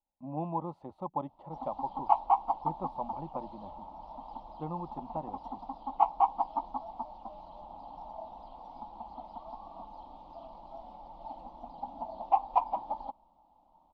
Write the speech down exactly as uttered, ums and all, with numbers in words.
ମୁଁ ମୋର ଶେଷ ପରୀକ୍ଷାର ଚାପକୁ ହୁଏତ ସମ୍ଭାଳି ପାରିବି ନାହିଁ, ତେଣୁ ମୁଁ ଚିନ୍ତାରେ ଅଛି।